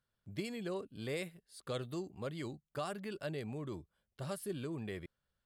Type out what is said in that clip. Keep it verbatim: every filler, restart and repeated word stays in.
దీనిలో లేహ్, స్కర్దు మరియు కార్గిల్ అనే మూడు తహసీల్లు ఉండేవి.